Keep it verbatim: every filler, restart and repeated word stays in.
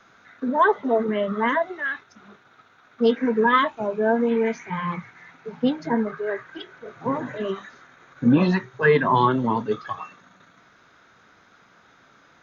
The waffle ran loud enough to they could laugh although they were sad. The hinge on the door creaked with old age. The music played on while they talked.